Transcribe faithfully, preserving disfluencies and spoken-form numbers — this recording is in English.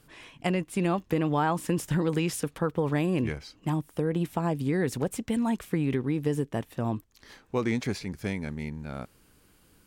And it's, you know, been a while since the release of Purple Rain. Yes. Now thirty-five years. What's it been like for you to revisit that film? Well, the interesting thing, I mean, uh,